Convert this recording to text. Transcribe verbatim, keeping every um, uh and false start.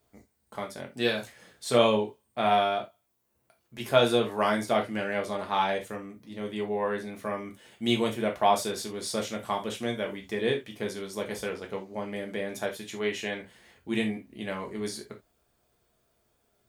content. Yeah. So, uh, because of Ryan's documentary, I was on a high from, you know, the awards and from me going through that process. It was such an accomplishment that we did it because it was, like I said, it was like a one-man band type situation. We didn't, you know, it was